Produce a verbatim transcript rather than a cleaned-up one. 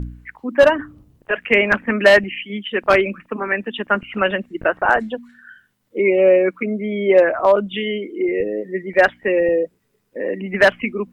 discutere, perché in assemblea è difficile, poi in questo momento c'è tantissima gente di passaggio, e quindi eh, oggi eh, le diverse, eh, i diversi gruppi